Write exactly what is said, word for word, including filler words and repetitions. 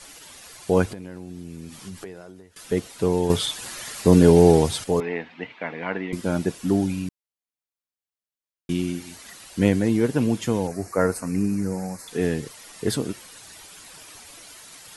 Podés tener un, un pedal de efectos donde vos podés descargar directamente plugins. Y me, me divierte mucho buscar sonidos. eh, eso